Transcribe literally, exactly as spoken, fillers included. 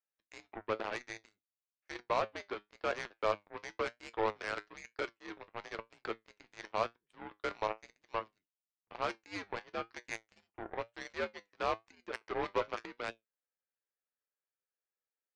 को बधाई देनी। फिर बाद में गलती का एहसास होने पर एक और नया ट्वीट करके उन्होंने अपनी गलती के लिए हाथ जोड़कर माफी भी मांगी। भारतीय महिला क्रिकेट टीम को ऑस्ट्रेलिया के खिलाफ तीन अंतरों पर